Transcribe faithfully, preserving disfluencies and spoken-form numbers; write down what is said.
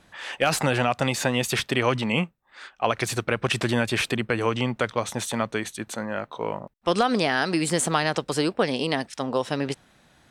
Jasné, že na tenise nie ste štyri hodiny, ale keď si to prepočítate na tie štyri päť hodín, tak vlastne ste na tej istej cene ako... Podľa mňa by sme sa mali na to pozrieť úplne inak v tom golfe. My by